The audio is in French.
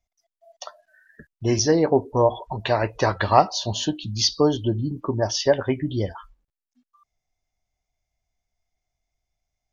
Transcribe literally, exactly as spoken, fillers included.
Les aéroports en caractères gras sont ceux qui disposent de lignes commerciales régulières.